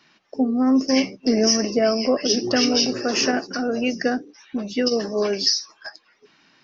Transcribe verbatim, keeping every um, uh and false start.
Ku mpamvu uyu muryango uhitamo gufasha abiga iby'ubuvuzi